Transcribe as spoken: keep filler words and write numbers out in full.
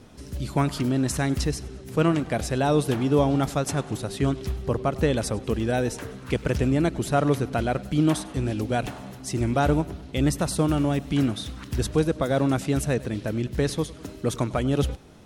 y Juan Jiménez Sánchez fueron encarcelados debido a una falsa acusación por parte de las autoridades que pretendían acusarlos de talar pinos en el lugar. Sin embargo, en esta zona no hay pinos. Después de pagar una fianza de treinta mil pesos, los compañeros